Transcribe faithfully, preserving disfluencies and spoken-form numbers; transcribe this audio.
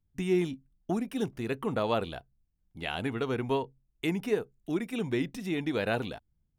ടിഎയിൽ ഒരിക്കലും തിരക്കുണ്ടാവാറില്ല. ഞാൻ ഇവിടെ വരുമ്പോ എനിക്ക് ഒരിക്കലും വെയിറ്റ് ചെയ്യേണ്ടി വരാറില്ല.